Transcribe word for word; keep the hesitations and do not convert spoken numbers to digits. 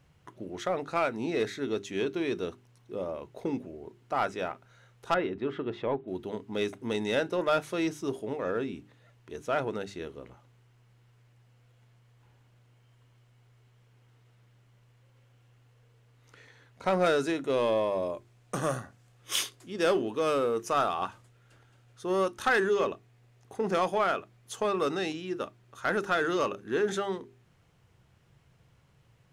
股上看你也是个绝对的呃控股大家，他也就是个小股东，每每年都来分一次红而已，别在乎那些个了。看看这个 一点五 个赞啊，说太热了，空调坏了，穿了内衣的还是太热了，人生